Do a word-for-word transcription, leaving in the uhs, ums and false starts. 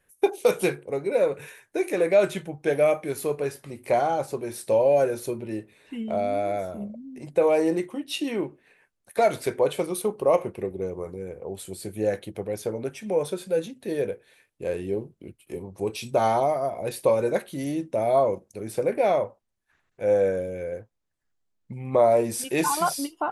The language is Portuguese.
fazer programa. Então que é legal, tipo, pegar uma pessoa para explicar sobre a história, sobre Sim, a. sim. Então aí ele curtiu. Claro que você pode fazer o seu próprio programa, né? Ou se você vier aqui para Barcelona, eu te mostro a cidade inteira. E aí eu, eu, eu vou te dar a a história daqui e tal. Então isso é legal. É, Mas Me fala, me esses. fa...